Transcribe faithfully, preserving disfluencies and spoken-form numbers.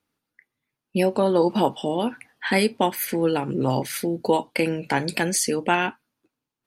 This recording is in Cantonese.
有個老婆婆喺薄扶林羅富國徑等緊小巴